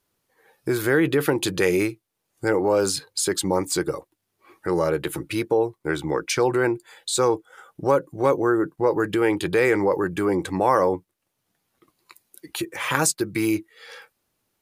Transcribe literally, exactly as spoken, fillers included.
is very different today than it was six months ago. There are a lot of different people. There's more children. So what what we're what we're doing today and what we're doing tomorrow has to be